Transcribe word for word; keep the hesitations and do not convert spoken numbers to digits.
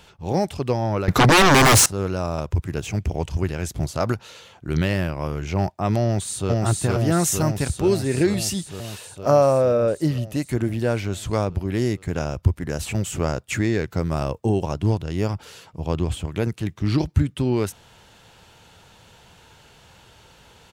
rentre dans la commune, menace la population pour retrouver les responsables. Le maire Jean Amance intervient, s'interpose et réussit à éviter que le village soit brûlé et que la population soit tuée, comme à Oradour d'ailleurs, Oradour-sur-Glane, quelques jours plus tôt.